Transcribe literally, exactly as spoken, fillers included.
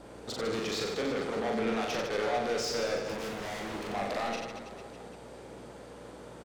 unsprezece septembrie, probabil în acea perioadă să punem la ultima tranșă